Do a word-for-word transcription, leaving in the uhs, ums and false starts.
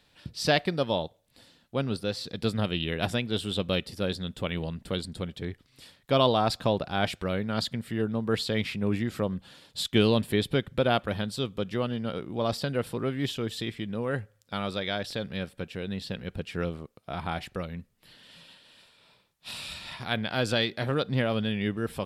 Second of all, when was this? It doesn't have a year. I think this was about two thousand twenty-one, twenty twenty-two. Got a lass called Ash Brown asking for your number, saying she knows you from school on Facebook. Bit apprehensive, but do you want to know? Well, I send her a photo of you, so see if you know her. And I was like, I sent me a picture, and he sent me a picture of a Hash Brown. And as I, I have written here, I'm in an Uber,